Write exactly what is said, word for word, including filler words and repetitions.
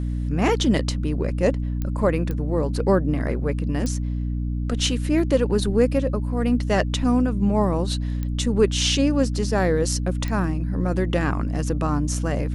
Imagine it to be wicked, according to the world's ordinary wickedness, but she feared that it was wicked according to that tone of morals to which she was desirous of tying her mother down as a bond slave.